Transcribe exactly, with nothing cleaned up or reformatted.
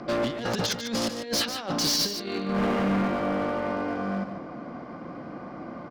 Yet the truth is hard to see.